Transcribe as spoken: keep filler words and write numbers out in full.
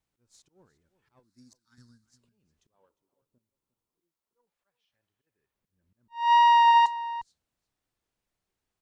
The story of how these islands came into our possession is still fresh and vivid in the memory.